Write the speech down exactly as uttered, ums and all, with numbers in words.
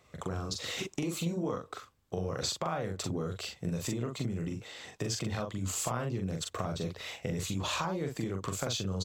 backgrounds. If you work or aspire to work in the theater community, this can help you find your next project. And if you hire theater professionals,